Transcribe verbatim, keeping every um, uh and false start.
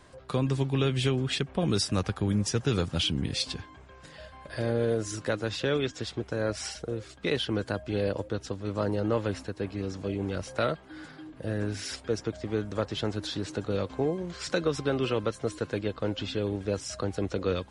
Skąd w ogóle wziął się pomysł na taką inicjatywę w naszym mieście? Zgadza się. Jesteśmy teraz w pierwszym etapie opracowywania nowej strategii rozwoju miasta w perspektywie dwa tysiące trzydziestego roku. Z tego względu, że obecna strategia kończy się wraz z końcem tego roku.